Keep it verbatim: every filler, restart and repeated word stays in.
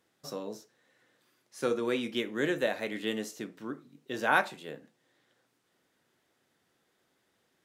muscles. So the way you get rid of that hydrogen is to is oxygen.